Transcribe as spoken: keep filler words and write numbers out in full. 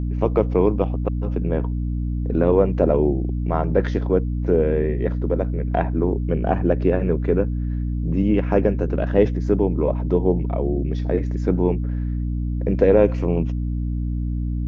يفكر في غربة يحطها في دماغه، اللي هو انت لو ما عندكش اخوات آه، ياخدوا بالك من اهله من اهلك يعني وكده، دي حاجة انت تبقى خايف تسيبهم لوحدهم او مش عايز تسيبهم. انت ايه رأيك في